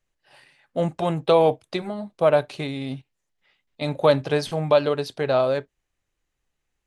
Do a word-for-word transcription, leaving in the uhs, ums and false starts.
Un punto óptimo para que encuentres un valor esperado de